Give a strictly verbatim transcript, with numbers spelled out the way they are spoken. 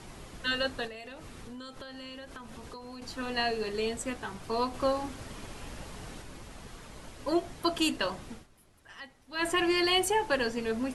No lo tolero. No tolero tampoco mucho la violencia, tampoco. Un poquito. Puede ser violencia, pero si no es muy